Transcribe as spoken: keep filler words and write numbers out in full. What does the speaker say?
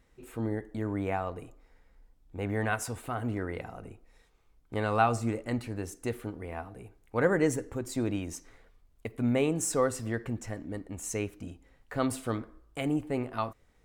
from your, your reality. Maybe you're not so fond of your reality. And it allows you to enter this different reality. Whatever it is that puts you at ease, if the main source of your contentment and safety comes from anything out,